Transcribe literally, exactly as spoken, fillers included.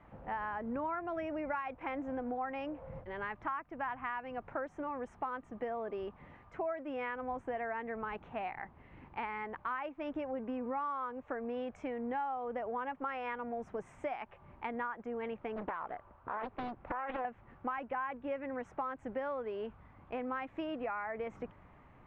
Uh, normally we ride pens in the morning, and I've talked about having a personal responsibility toward the animals that are under my care. And I think it would be wrong for me to know that one of my animals was sick and not do anything about it. I think part of my God-given responsibility in my feed yard is to